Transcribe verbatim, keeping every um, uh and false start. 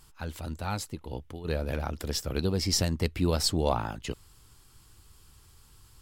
al fantastico oppure a delle altre storie, dove si sente più a suo agio?